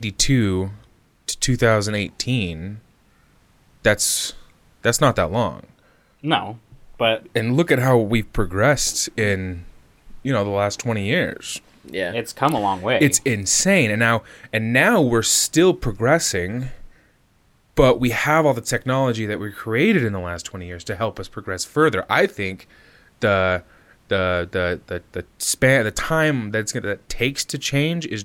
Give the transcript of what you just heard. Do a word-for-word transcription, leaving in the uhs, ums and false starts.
ninety-two to two thousand eighteen, that's that's not that long. No, but and look at how we've progressed in, you know, the last twenty years. Yeah, it's come a long way. It's insane, and now and now we're still progressing, but we have all the technology that we created in the last twenty years to help us progress further. I think the the the the, the span, the time that's gonna, that takes to change is